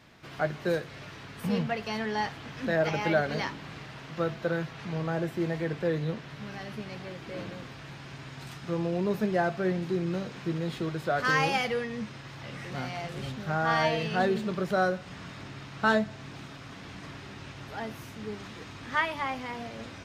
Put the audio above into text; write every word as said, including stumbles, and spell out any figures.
അടുത്ത് സീൻ പഠിക്കാനുള്ള തയ്യാറെടുപ്പിലാണ്. ഇപ്പൊ എത്ര മൂന്നാല് സീനൊക്കെ എടുത്തു കഴിഞ്ഞു. ഇപ്പൊ മൂന്ന് ദിവസം ഗ്യാപ്പ് കഴിഞ്ഞിട്ട് ഇന്ന് പിന്നെ ഷൂട്ട് സ്റ്റാർട്ട് ചെയ്തു. Hi hi Vishnu Prasad. Hi hi hi hi